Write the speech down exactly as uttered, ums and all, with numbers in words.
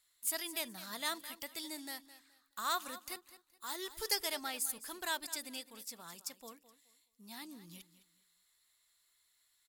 ക്യാൻസറിന്റെ നാലാം ഘട്ടത്തിൽ നിന്ന് ആ വൃദ്ധൻ അത്ഭുതകരമായി സുഖം പ്രാപിച്ചതിനെ കുറിച്ച് വായിച്ചപ്പോൾ ഞാൻ ഞെട്ടി.